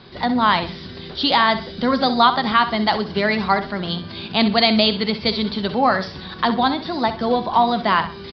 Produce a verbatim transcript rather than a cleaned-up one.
and lies. She adds, there was a lot that happened that was very hard for me, and when I made the decision to divorce, I wanted to let go of all of that